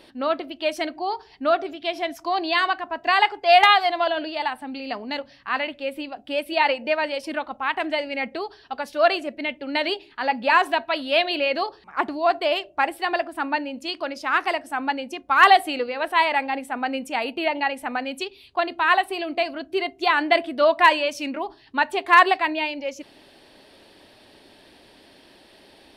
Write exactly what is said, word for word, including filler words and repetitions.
నోటిఫికేషన్కు నోటిఫికేషన్స్కు నియామక పత్రాలకు తేడా తెనవలోళ్ళు ఇలా అసెంబ్లీలో ఉన్నారు. ఆల్రెడీ కేసీ కేసీఆర్ ఎద్దేవా చేసిర్రు, ఒక పాఠం చదివినట్టు ఒక స్టోరీ చెప్పినట్టు ఉన్నది. అలా గ్యాస్ తప్ప ఏమీ లేదు. అటు పోతే పరిశ్రమలకు సంబంధించి కొన్ని శాఖలకు సంబంధించి పాలసీలు, వ్యవసాయ రంగానికి సంబంధించి, ఐటీ రంగానికి సంబంధించి కొన్ని పాలసీలు ఉంటాయి. వృత్తిరీత్యా అందరికీ దోకా చేసిండ్రు, మత్స్యకారులకు అన్యాయం చేసి